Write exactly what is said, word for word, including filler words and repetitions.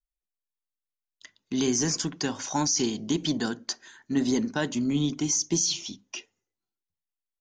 Les instructeurs français d'Épidote ne viennent pas d'une unité spécifique.